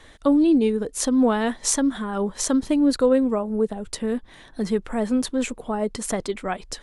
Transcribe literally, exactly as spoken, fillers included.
only knew that somewhere, somehow, something was going wrong without her, and her presence was required to set it right.